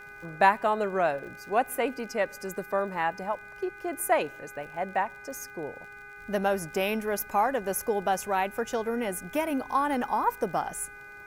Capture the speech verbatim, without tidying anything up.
Back on the roads, what safety tips does the firm have to help keep kids safe as they head back to school? The most dangerous part of the school bus ride for children is getting on and off the bus.